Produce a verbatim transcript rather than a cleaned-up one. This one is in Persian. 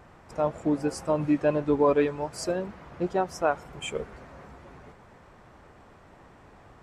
رفتم خوزستان دیدن دوباره محسن یکم سخت میشد.